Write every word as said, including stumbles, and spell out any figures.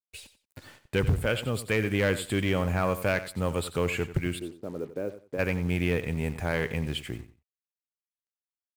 Their professional state-of-the-art studio in Halifax, Nova Scotia produces some of the best betting media in the entire industry.